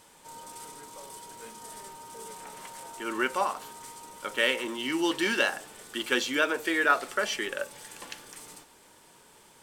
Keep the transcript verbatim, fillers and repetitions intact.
It would rip off. Okay, and you will do that because you haven't figured out the pressure yet.